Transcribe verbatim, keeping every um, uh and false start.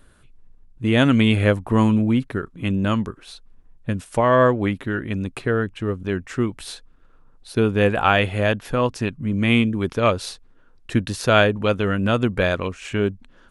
The enemy have grown weaker in numbers, and far weaker in the character of their troops, so that I had felt it remained with us to decide whether another battle should